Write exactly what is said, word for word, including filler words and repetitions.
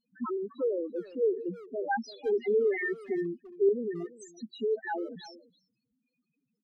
Come cold or heat is celestial anywhere from thirty minutes to two hours.